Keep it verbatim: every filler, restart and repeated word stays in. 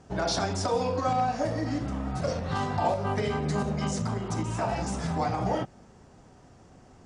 Now shine so bright, all they do is criticize while I'm